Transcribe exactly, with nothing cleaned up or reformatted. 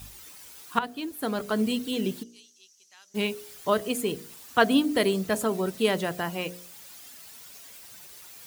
हाकिम समरकंदी की लिखी गई एक किताब है और इसे कदीम तरीन तसव्वुर किया जाता है।